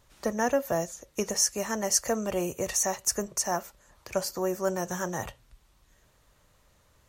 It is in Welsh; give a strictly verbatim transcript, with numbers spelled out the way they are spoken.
Dyna ryfedd i ddysgu hanes Cymru i'r set gyntaf dros ddwy flynedd a hanner.